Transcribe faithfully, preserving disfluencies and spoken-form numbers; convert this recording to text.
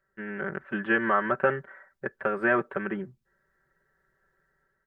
في الجيم عامة، التغذية والتمرين.